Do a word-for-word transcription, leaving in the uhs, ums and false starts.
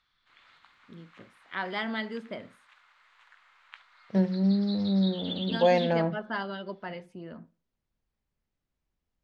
y pues hablar mal de ustedes. Mm, no bueno. sé si te ha pasado algo parecido.